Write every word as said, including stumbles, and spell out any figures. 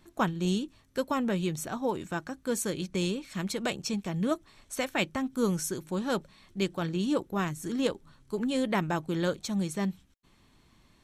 quản lý, cơ quan bảo hiểm xã hội và các cơ sở y tế khám chữa bệnh trên cả nước sẽ phải tăng cường sự phối hợp để quản lý hiệu quả dữ liệu cũng như đảm bảo quyền lợi cho người dân.